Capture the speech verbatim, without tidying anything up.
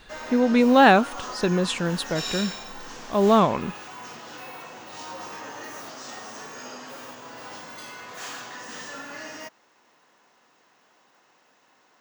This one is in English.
"He will be left," said Mister Inspector, "alone."